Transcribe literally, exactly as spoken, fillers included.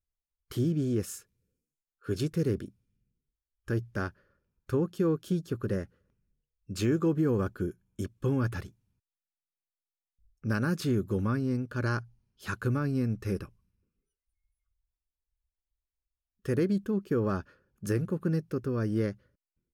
ティービーエス、フジテレビといった東京キー局でじゅうごびょう枠いっぽんあたりななじゅうごまんえんからひゃくまんえん程度。テレビ東京は全国ネットとはいえ